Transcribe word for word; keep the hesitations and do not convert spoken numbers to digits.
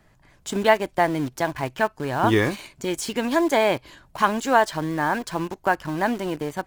준비하겠다는 입장 밝혔고요. 예. 이제 지금 현재 광주와 전남, 전북과 경남 등에 대해서